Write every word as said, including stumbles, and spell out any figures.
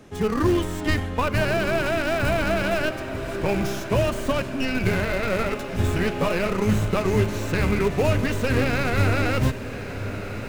Русских побед в том, что сотни лет Святая Русь дарует всем любовь и свет.